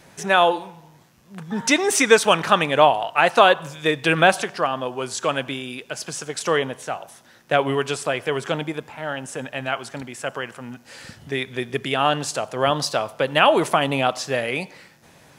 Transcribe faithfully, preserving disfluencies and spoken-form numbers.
Now, didn't see this one coming at all. I thought the domestic drama was going to be a specific story in itself. That we were just like, there was going to be the parents and, and that was going to be separated from the, the, the beyond stuff, the realm stuff. But now we're finding out today